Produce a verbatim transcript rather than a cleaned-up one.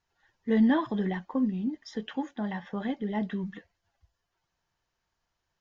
Le nord de la commune se trouve dans la forêt de la Double.